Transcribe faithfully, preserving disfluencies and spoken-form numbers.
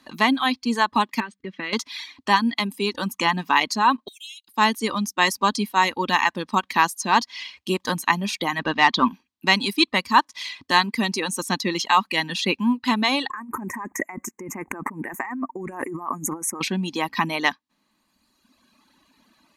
Wenn euch dieser Podcast gefällt, dann empfehlt uns gerne weiter. Oder falls ihr uns bei Spotify oder Apple Podcasts hört, gebt uns eine Sternebewertung. Wenn ihr Feedback habt, dann könnt ihr uns das natürlich auch gerne schicken, per Mail an kontakt at detektor punkt f m oder über unsere Social-Media-Kanäle.